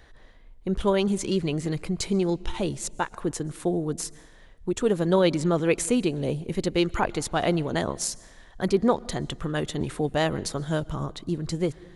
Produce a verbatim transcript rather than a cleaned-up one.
employing his evenings in a continual pace backwards and forwards, which would have annoyed his mother exceedingly if it had been practised by anyone else, and did not tend to promote any forbearance on her part, even to this.